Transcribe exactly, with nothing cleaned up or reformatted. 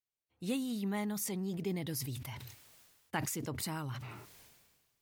Její jméno se nikdy nedozvíte. Tak si to přála.